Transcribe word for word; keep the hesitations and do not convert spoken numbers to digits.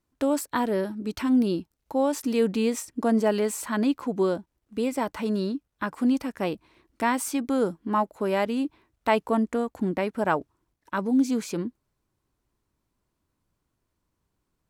ट'स आरो बिथांनि कच लेउडिस गन्जालेज सानैखौबो बे जाथायनि आखुनि थाखाय गासिबो मावख'यारि ताइक्वन्ड' खुंथायफोराव आबुं जिउसिम